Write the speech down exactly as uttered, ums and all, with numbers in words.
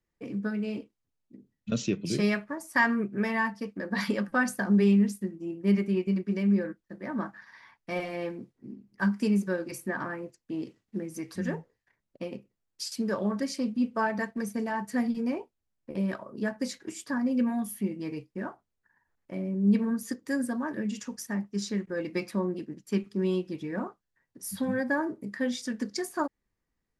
E, Böyle Nasıl yapılıyor? şey yapar. Sen merak etme, ben yaparsam beğenirsin diyeyim. Nerede yediğini bilemiyorum tabii ama e, Akdeniz bölgesine ait bir meze türü. Hmm. E, Şimdi orada şey, bir bardak mesela tahine, e, yaklaşık üç tane limon suyu gerekiyor. E, limonu sıktığın zaman önce çok sertleşir, böyle beton gibi bir tepkimeye giriyor. Sonradan karıştırdıkça sal.